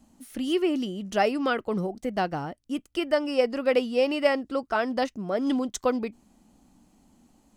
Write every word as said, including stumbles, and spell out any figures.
ಫ್ರೀವೇಲಿ drive ಮಾಡ್ಕೊಂಡ್ ಹೋಗ್ತಿದ್ದಾಗ ಇದ್ಕಿದ್ದಂಗೆ ಎದುರ್ಗಡೆ ಏನಿದೆ ಅಂತ್ಲೂ ಕಾಣ್ದಷ್ಟ್ ಮಂಜ್ ಮುಚ್ಕೊಂಡ್ಬಿಡ್ತು.